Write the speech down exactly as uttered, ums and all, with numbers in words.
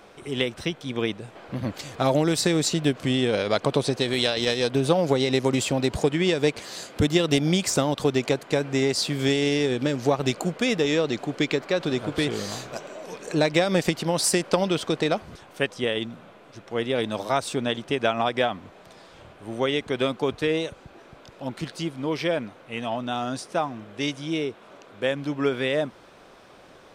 électrique hybride. Alors on le sait aussi depuis, euh, bah, quand on s'était vu il y, a, il y a deux ans, on voyait l'évolution des produits avec, on peut dire, des mix hein, entre des quatre-quatre, des S U V, même voire des coupés d'ailleurs, des coupés quatre-quatre ou des coupés... Absolument. La gamme effectivement s'étend de ce côté-là? En fait, il y a une, je pourrais dire une rationalité dans la gamme. Vous voyez que d'un côté, on cultive nos gènes et on a un stand dédié B M W M